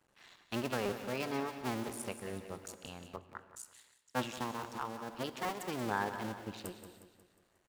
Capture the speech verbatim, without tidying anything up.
and give away free enamel pens, stickers, books, and bookmarks. Special shout out to all of our patrons. We love and appreciate you.